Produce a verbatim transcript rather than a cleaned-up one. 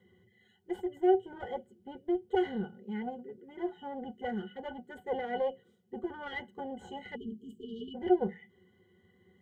بس بذات الوقت بيتلهى، يعني بيروح هون بيتلهى، حدا بيتصل عليه بيكون وعدكم بشي، حدا بيتصل عليه بيروح.